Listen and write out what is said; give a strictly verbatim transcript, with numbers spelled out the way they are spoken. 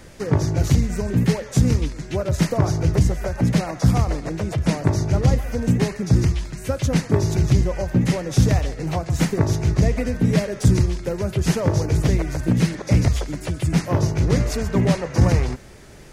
Now she's only fourteen, what a start, and this effect is found common in these parts. Now life in this world can be such a bitch, and dreams are often torn and shattered and hard to stitch. Negative the attitude that runs the show when the stage is the G H E T T O. Which is the one to blame?